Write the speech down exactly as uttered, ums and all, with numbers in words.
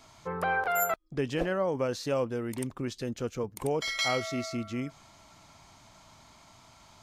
The General Overseer of the Redeemed Christian Church of God, R C C G,